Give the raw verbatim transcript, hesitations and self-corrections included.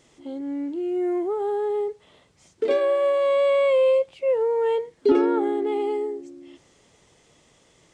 Genuine, stay true and honest.